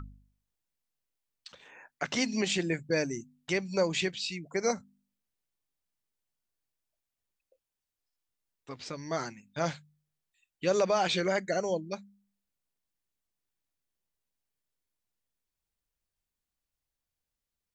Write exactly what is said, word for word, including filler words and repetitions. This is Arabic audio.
اكيد مش اللي في بالي جبنه وشيبسي وكده. طب سمعني ها. يلا بقى عشان الواحد جعان والله.